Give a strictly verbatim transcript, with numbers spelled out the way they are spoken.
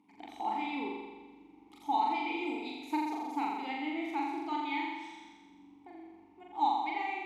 ขอให้อยู่ขอให้ได้อยู่อีกสักสองสามเดือนได้ไหมคะคือตอนนี้มันมันออกไม่ได้